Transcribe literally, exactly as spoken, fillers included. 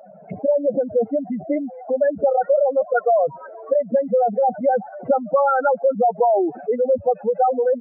Estranya sensació en sistem, comença a recórrer el nostre cos. tretze anys de desgràcies s'empolen al fons del pou i només pot flotar el moment